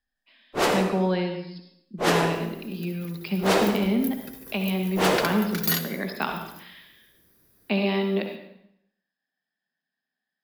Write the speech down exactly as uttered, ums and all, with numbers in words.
My goal is that you can listen in and maybe find something for yourself. And